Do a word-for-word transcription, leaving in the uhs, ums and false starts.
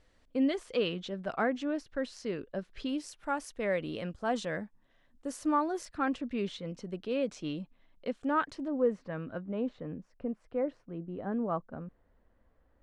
In this age of the arduous pursuit of peace, prosperity, and pleasure, the smallest contribution to the gaiety, if not to the wisdom, of nations can scarcely be unwelcome.